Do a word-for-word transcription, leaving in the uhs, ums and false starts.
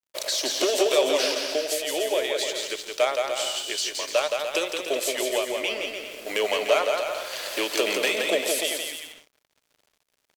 Se o povo gaúcho confiou a estes deputados este mandato, tanto confiou a mim o meu mandato, eu também confio